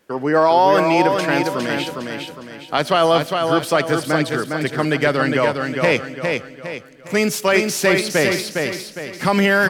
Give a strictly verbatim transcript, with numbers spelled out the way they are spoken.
We are all in need of transformation. That's why I love groups like this men's group to come together and go, hey, hey, clean slate, safe space. Come here,